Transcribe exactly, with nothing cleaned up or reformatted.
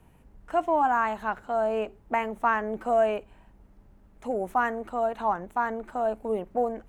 เครื่องฟลูออไรด์ค่ะเคยแปรงฟันเคยถูฟันเคยถอนฟันเคยขูดหินปูน